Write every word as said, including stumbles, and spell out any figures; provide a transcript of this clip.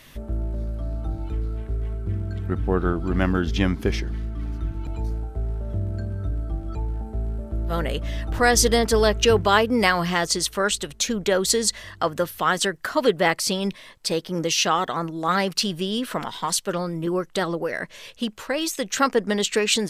Reporter remembers Jim Fisher. President-elect Joe Biden now has his first of two doses of the Pfizer COVID vaccine, taking the shot on live T V from a hospital in Newark, Delaware. He praised the Trump administration's